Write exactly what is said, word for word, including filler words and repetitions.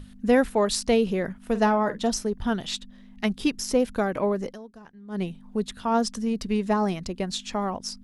Therefore stay here, for thou art justly punished, and keep safeguard over the ill-gotten money, which caused thee to be valiant against Charles.